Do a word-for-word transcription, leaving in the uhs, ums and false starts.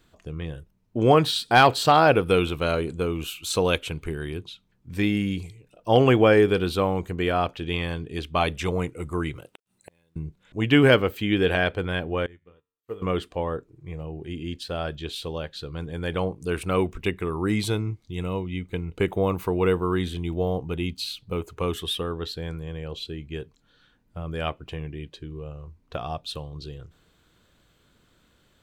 them in. Once outside of those evalu- those selection periods, the only way that a zone can be opted in is by joint agreement. And we do have a few that happen that way, but for the most part, you know, each side just selects them, and, and they don't, there's no particular reason, you know, you can pick one for whatever reason you want, but each, both the Postal Service and the N A L C get um, the opportunity to, uh, to opt zones in.